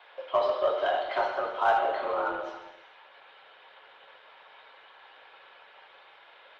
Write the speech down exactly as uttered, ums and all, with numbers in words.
It's possible that custom Python commands